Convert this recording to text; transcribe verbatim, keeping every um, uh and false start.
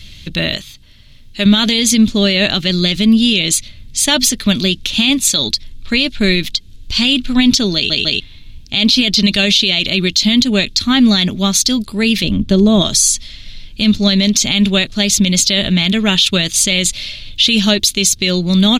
birth. Her mother's employer of eleven years subsequently cancelled pre-approved paid parental leave, and she had to negotiate a return-to-work timeline while still grieving the loss. Employment and Workplace Minister Amanda Rushworth says she hopes this bill will not